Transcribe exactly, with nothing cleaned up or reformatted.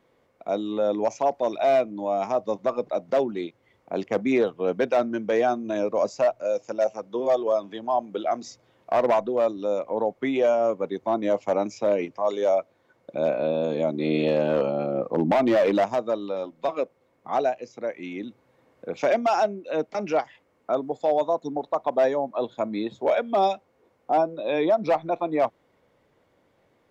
الوساطة الآن وهذا الضغط الدولي الكبير بدءا من بيان رؤساء ثلاثة دول وانضمام بالأمس أربع دول أوروبية، بريطانيا، فرنسا، إيطاليا، يعني ألمانيا، إلى هذا الضغط على إسرائيل، فإما أن تنجح المفاوضات المرتقبة يوم الخميس، وإما أن ينجح نتنياهو